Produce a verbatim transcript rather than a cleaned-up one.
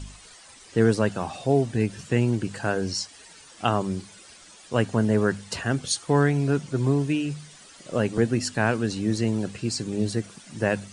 there was like a whole big thing because, um, like when they were temp scoring the, the movie, like Ridley Scott was using a piece of music that